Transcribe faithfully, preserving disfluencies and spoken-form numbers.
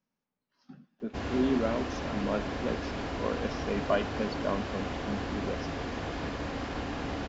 The three routes are multiplexed for a say bytecast down function to the west.